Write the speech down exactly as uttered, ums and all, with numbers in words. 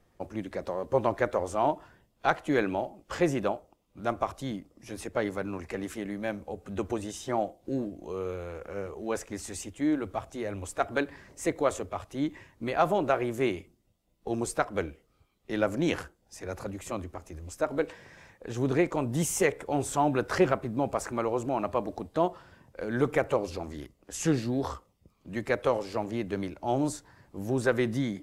en plus de quatorze, pendant quatorze ans, actuellement président d'un parti, je ne sais pas, il va nous le qualifier lui-même d'opposition ou euh, euh, où est-ce qu'il se situe, le parti Al-Mustaqbal. C'est quoi ce parti? Mais avant d'arriver au Mustaqbal et l'avenir, c'est la traduction du parti de Mustaqbal, je voudrais qu'on dissèque ensemble très rapidement, parce que malheureusement on n'a pas beaucoup de temps, euh, le quatorze janvier. Ce jour du quatorze janvier deux mille onze, vous avez dit